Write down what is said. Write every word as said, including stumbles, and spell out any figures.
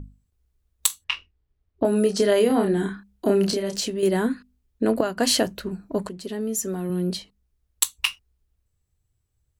Omumigira yoona, omugyera Kibira n'ogwakashatu okugira amaizi marungi.